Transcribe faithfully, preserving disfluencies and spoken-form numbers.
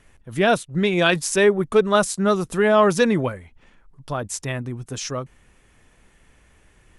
"If you asked me, I'd say we couldn't last another three hours anyway," replied Stanley with a shrug.